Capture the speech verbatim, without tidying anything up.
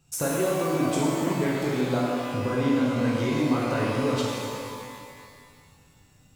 ಸರಿಯಾದ ಒಂದು ಜೋಕ್ನು ಹೇಳ್ತಿರ್ಲಿಲ್ಲ, ಬರೀ ನನ್ನನ್ನು ಗೇಲಿ ಮಾಡ್ತಾ ಇದ್ರು ಅಷ್ಟೇ.